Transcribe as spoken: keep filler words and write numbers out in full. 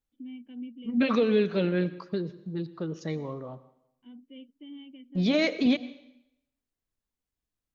में कमी प्लेस। बिल्कुल बिल्कुल बिल्कुल बिल्कुल सही बोल रहा हूँ। अब देखते हैं कैसे ये ये